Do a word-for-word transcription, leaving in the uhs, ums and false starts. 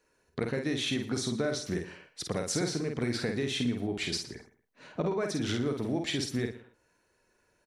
проходящие в государстве с процессами, происходящими в обществе. Обыватель живет в обществе,